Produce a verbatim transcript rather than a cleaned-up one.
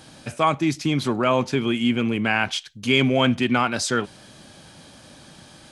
I thought these teams were relatively evenly matched. Game one did not necessarily